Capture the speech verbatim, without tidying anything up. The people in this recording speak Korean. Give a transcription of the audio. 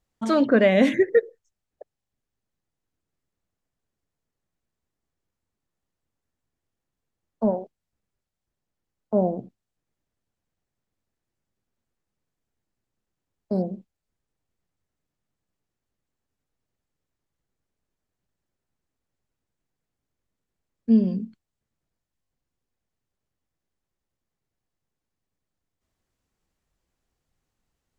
좀 그래. 어, 어, 어. 음,